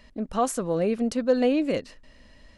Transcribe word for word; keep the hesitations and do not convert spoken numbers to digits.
Impossible even to believe it.